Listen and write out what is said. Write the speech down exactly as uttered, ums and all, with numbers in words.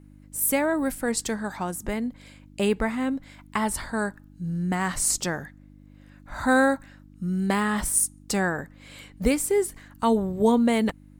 Sarah refers to her husband, Abraham, as her master. Her master. This is a woman